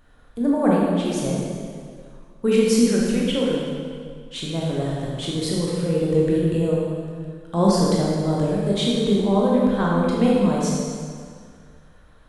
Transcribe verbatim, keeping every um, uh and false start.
In the morning she said, "We should see her three children." She never left them, she was so afraid of their being ill, also telling Mother that she would do all in her power to make Mice.